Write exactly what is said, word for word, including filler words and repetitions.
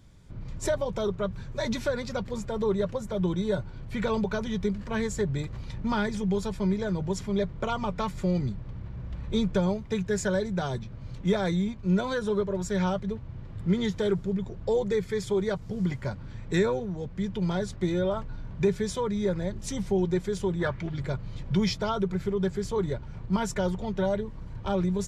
Se é voltado para... Não é diferente da aposentadoria. A aposentadoria fica lá um bocado de tempo para receber. Mas o Bolsa Família não. O Bolsa Família é para matar fome. Então tem que ter celeridade. E aí, não resolveu para você rápido, Ministério Público ou Defensoria Pública. Eu opto mais pela Defensoria, né? Se for Defensoria Pública do Estado, eu prefiro Defensoria. Mas caso contrário, ali você